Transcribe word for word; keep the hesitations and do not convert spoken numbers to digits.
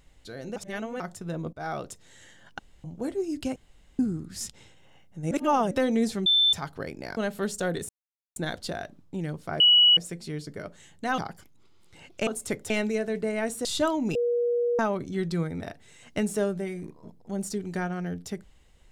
And this, and I want to talk to them about um, where do you get news? And they think, oh, their news from TikTok right now. When I first started Snapchat, you know, five or six years ago, now TikTok. And it's TikTok. And the other day I said, show me how you're doing that. And so they, one student got on her TikTok